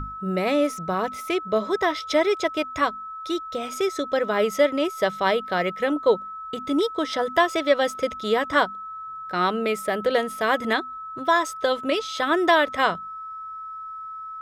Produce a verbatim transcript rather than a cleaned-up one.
मैं इस बात से बहुत आश्चर्यचकित था कि कैसे सुपरवाइज़र ने सफाई कार्यक्रम को इतनी कुशलता से व्यवस्थित किया था। काम में संतुलन साधना वास्तव में शानदार था।